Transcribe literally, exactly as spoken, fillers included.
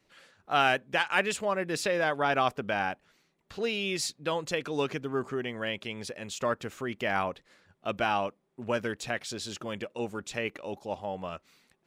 Uh, that I just wanted to say that right off the bat. Please don't take a look at the recruiting rankings and start to freak out about whether Texas is going to overtake Oklahoma.